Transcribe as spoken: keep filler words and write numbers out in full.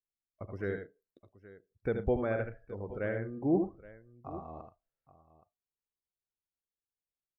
akože, akože ten pomer toho tréningu a, a